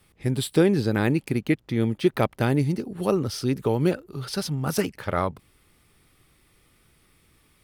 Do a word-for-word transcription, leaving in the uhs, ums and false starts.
ہنٛدوستٲنۍ زنانہٕ کرکٹ ٹیمہ چہ کپتانہِ ہٕنٛدِ وولنہ سۭتۍ گوٚو مےٚ ٲسس مزے خراب۔